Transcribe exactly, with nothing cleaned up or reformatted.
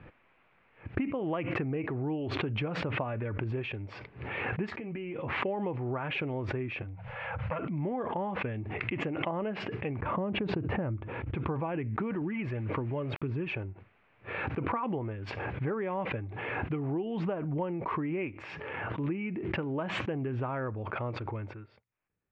People like to make rules to justify their positions. This can be a form of rationalization, but more often it's an honest and conscious attempt to provide a good reason for one's position. The problem is, very often, the rules that one creates lead to less than desirable consequences.